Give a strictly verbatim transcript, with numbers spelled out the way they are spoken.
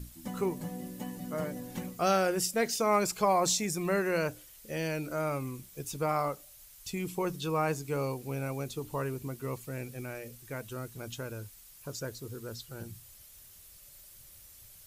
Cool. All right. Uh, this next song is called She's a Murderer, and um, it's about two fourth of Julys ago when I went to a party with my girlfriend and I got drunk and I tried to have sex with her best friend.